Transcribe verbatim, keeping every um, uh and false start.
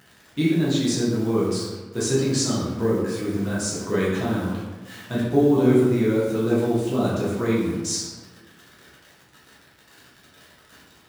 Even as she said the words, the setting sun broke through the mass of grey cloud, and poured over the earth a level flood of radiance.